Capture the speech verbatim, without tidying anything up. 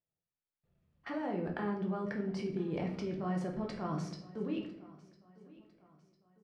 Hello and welcome to the F T Advisor podcast. The week